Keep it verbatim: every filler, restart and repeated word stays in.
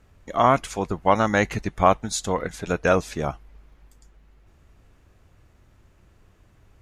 Art for the Wanamaker department store in Philadelphia.